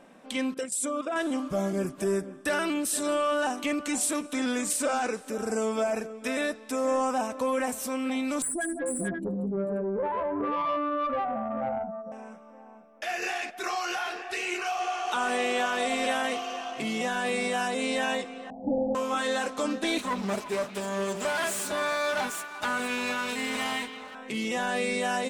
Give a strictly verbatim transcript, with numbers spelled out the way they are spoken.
¿Quién te hizo daño para verte tan sola? ¿Quién quiso utilizarte, robarte toda? Corazón inocente. Electro Latino. Ay, ay, ay, y ay, ay, ay. Bailar contigo, amarte a todas horas. Ay, ay, ay, y ay, ay.